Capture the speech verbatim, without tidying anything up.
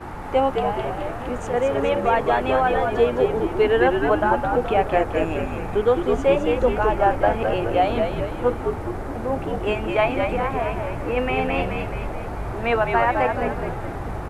क्या हो गया कि शरीर में पाए जाने वाला जैव उत्प्रेरक पदार्थ को क्या कहते हैं? तो दोस्तों इसे ही तो कहा जाता है एंजाइम। तो क्योंकि एंजाइम क्या है ये मैंने मैं बताया था कि